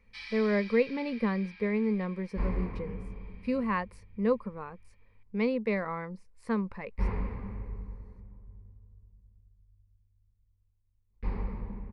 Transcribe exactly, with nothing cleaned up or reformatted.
There were a great many guns bearing the numbers of the legions, few hats, no cravats, many bare arms, some pikes.